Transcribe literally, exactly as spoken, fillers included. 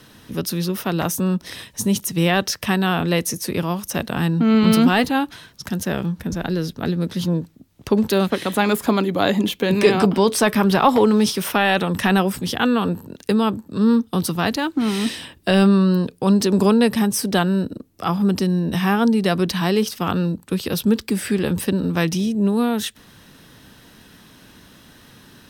wird sowieso verlassen, ist nichts wert, keiner lädt sie zu ihrer Hochzeit ein mhm. und so weiter. Das kannst ja, kannst ja alles, alle möglichen Punkte. Ich wollte gerade sagen, das kann man überall hinspinnen. Ge- ja. Geburtstag haben sie auch ohne mich gefeiert und keiner ruft mich an und immer mm, und so weiter. Mhm. Ähm, und im Grunde kannst du dann auch mit den Herren, die da beteiligt waren, durchaus Mitgefühl empfinden, weil die nur